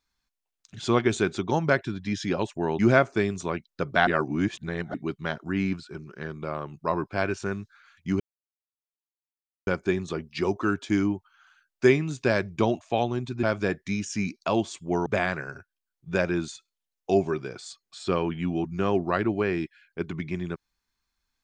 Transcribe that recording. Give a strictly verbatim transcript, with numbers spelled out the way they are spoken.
So like I said, so going back to the D C Elseworld, you have things like the Backyard Woosh name with Matt Reeves and and um, Robert Pattinson. You have things like Joker two, things that don't fall into the have that D C Elseworld banner that is over this. So you will know right away at the beginning of